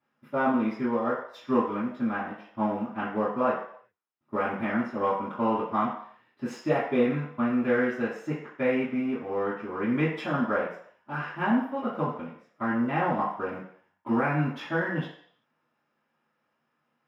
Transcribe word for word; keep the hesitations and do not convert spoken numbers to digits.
families who are struggling to manage home and work life. Grandparents are often called upon to step in when there's a sick baby or during midterm breaks. A handful of companies are now offering grandternity